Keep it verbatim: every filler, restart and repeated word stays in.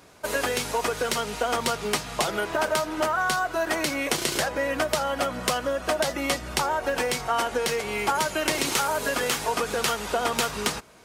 ඔබට මන් තාමත් පනතරම් ආදරේ ලැබෙන බානම් පනත වැඩි ආදරේ ආදරේ ආදරේ ආදරේ ඔබට මන් තාමත්